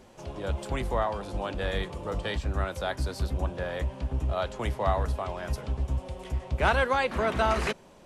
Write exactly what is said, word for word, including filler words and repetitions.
You know, twenty-four hours is one day, rotation around its axis is one day, uh, twenty-four hours final answer. Got it right for a thousand.